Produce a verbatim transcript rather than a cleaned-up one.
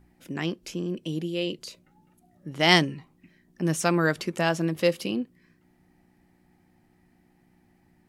of nineteen eighty-eight. Then, in the summer of two thousand fifteen,